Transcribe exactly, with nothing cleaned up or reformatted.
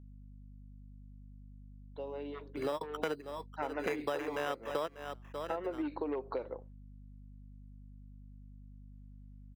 तो वही लॉक कर लॉक कर दे भाई। मैं आप मैं आप मैं आप को लॉक कर रहा हूँ।